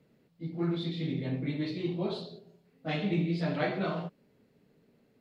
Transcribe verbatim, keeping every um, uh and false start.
equal to sixty degrees, and previously it was ninety degrees, and right now